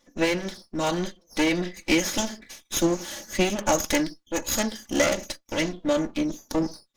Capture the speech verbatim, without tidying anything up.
wenn man dem Esel zu viel auf den Rücken lädt, bringt man ihn um.